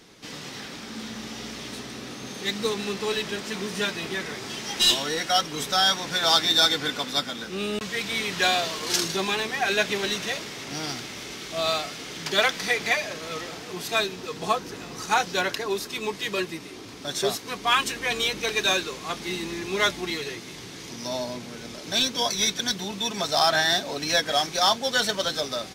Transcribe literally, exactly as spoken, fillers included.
एक दो मुंतोली ट्रक से घुस जाते हैं, क्या करें? और एक आध घुसता है वो फिर आगे जाके फिर कब्जा कर लेते हैं। रुपये की उस जमाने में अल्लाह के वली थे, दरख्त है उसका बहुत खास दरख्त है, उसकी मुट्ठी बनती थी। अच्छा। उसमें पाँच रुपया नियत करके डाल दो, आपकी मुराद पूरी हो जाएगी। नहीं तो ये इतने दूर दूर मज़ार हैं औलिया कराम के, आपको कैसे पता चलता है?